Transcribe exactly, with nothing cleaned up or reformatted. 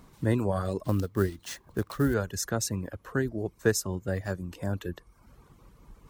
Meanwhile, on the bridge, the crew are discussing a pre-warp vessel they have encountered.